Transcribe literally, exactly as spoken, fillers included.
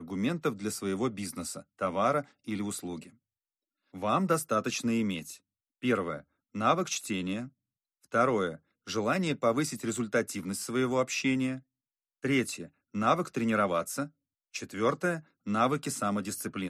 аргументов для своего бизнеса, товара или услуги. Вам достаточно иметь: первое – навык чтения, второе – желание повысить результативность своего общения, третье – навык тренироваться, четвертое – навыки самодисциплины.